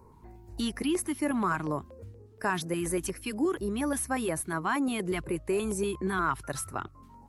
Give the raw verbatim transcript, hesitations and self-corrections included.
и Кристофер Марло. Каждая из этих фигур имела свои основания для претензий на авторство.